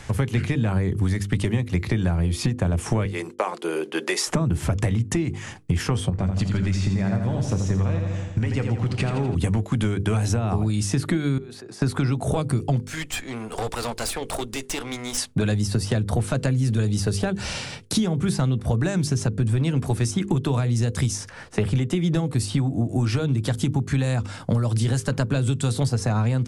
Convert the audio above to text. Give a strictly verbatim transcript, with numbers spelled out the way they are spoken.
En fait, les clés de la ré... vous expliquez bien que les clés de la réussite, à la fois, il y a une part de, de destin, de fatalité. Les choses sont un petit peu dessinées à l'avance, ça c'est vrai, mais il y a beaucoup de chaos, il y a beaucoup de, de hasard. Oui, c'est ce que c'est ce que je crois que ampute une représentation trop déterministe de la vie sociale, trop fataliste de la vie sociale, qui en plus a un autre problème, c'est ça peut devenir une prophétie autoréalisatrice. C'est-à-dire qu'il est évident que si aux, aux jeunes des quartiers populaires, on leur dit reste à ta place, de toute façon ça sert à rien de